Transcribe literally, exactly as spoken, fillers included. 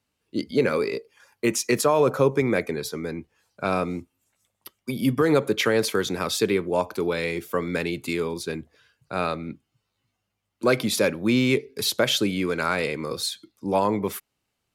you know, it, it's it's all a coping mechanism. And um, you bring up the transfers and how City have walked away from many deals. And um, like you said, we, especially you and I, Amos, long before